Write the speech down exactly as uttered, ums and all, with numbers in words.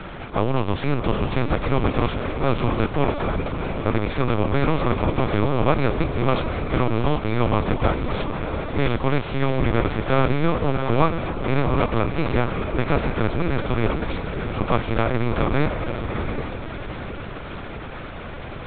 a unos doscientos ochenta kilómetros al sur de Porto. La división de bomberos reportó que hubo varias víctimas, pero no dio más detalles. El colegio universitario Onawa tiene una plantilla de casi tres mil estudiantes. Su página en internet